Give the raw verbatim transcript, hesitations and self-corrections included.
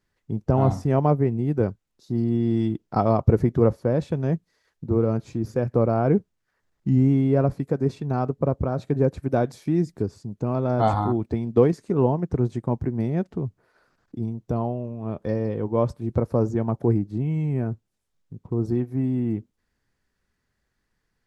Então, Ah, assim, é uma avenida que a, a prefeitura fecha, né, durante certo horário e ela fica destinada para a prática de atividades físicas. Então, ela, aham. tipo, tem dois quilômetros de comprimento. Então, é, eu gosto de ir para fazer uma corridinha. Inclusive,